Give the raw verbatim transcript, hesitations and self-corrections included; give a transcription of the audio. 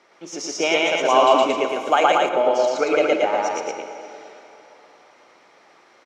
He stands as well as you get the flight of the ball straight at the basket.